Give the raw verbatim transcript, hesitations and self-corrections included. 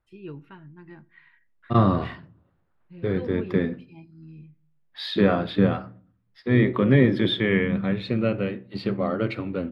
鸡油饭那个，嗯，还有对肉对对，也不便宜。是啊是啊，所以国内就是还是现在的一些玩儿的成本。